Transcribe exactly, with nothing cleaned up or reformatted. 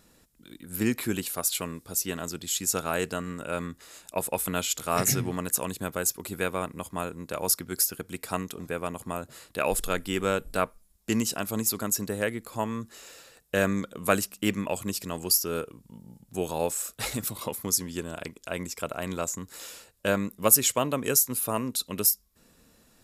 willkürlich fast schon passieren. Also die Schießerei dann ähm, auf offener Straße, wo man jetzt auch nicht mehr weiß, okay, wer war nochmal der ausgebüxte Replikant und wer war nochmal der Auftraggeber. Da bin ich einfach nicht so ganz hinterhergekommen, ähm, weil ich eben auch nicht genau wusste, worauf, worauf muss ich mich denn eigentlich gerade einlassen. Ähm, was ich spannend am ersten fand, und das